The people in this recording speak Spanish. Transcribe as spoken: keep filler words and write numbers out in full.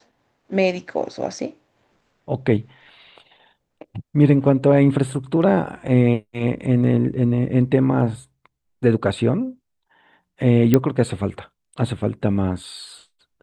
médicos o así. Ok. Mire, en cuanto a infraestructura eh, eh, en el, en, e- en temas de educación, eh, yo creo que hace falta, hace falta más,